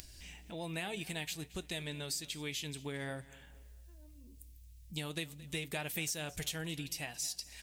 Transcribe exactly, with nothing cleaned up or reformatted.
And well, now you can actually put them in those situations where, you know, they've they've got to face a paternity test,